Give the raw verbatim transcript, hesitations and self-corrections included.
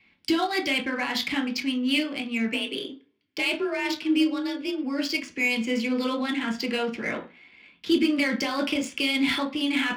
Don't let diaper rash come between you and your baby. Diaper rash can be one of the worst experiences your little one has to go through. Keeping their delicate skin healthy and happy